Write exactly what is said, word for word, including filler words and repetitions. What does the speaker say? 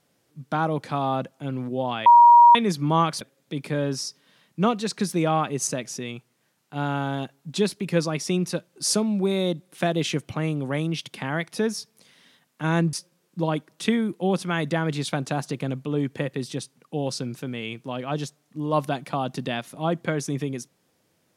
battle card and why. Mine is Mark's because, not just because the art is sexy, uh, just because I seem to, some weird fetish of playing ranged characters, and like two automatic damage is fantastic and a blue pip is just awesome for me. Like, I just love that card to death. I personally think it's